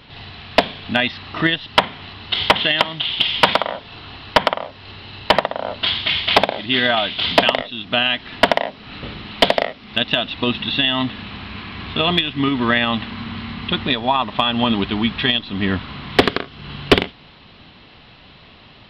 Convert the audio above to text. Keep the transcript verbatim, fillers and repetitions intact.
Nice crisp sound. You can hear how it bounces back. That's how it's supposed to sound. So let me just move around. It took me a while to find one with a weak transom here.